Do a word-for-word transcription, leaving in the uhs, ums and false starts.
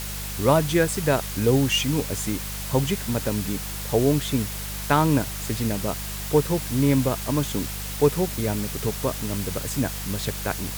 ꯔꯥꯖ꯭ꯌ ꯑꯁꯤꯗ ꯂꯧꯎ ꯁꯤꯡꯎ ꯑꯁꯤ ꯍꯧꯖꯤꯛ ꯃꯇꯝꯒꯤ ꯊꯧꯑꯣꯡꯁꯤꯡ, ꯇꯥꯡꯅ ꯁꯤꯖꯤꯟꯅꯕ, ꯄꯣꯠꯊꯣꯛ ꯅꯦꯝꯕ ꯑꯃꯁꯨꯡ ꯄꯣꯠꯊꯣꯛ ꯌꯥꯝꯅ ꯄꯨꯊꯣꯛꯄ ꯉꯝꯗꯕ ꯑꯁꯤꯅ ꯃꯁꯛ ꯇꯥꯛꯏ꯫